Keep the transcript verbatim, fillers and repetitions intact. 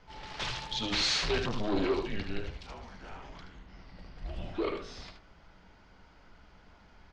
So the sniper boy up here. Got it.